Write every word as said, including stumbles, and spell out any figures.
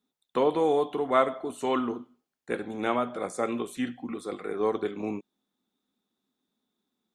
Todo otro barco solo terminaba trazando círculos alrededor del mundo.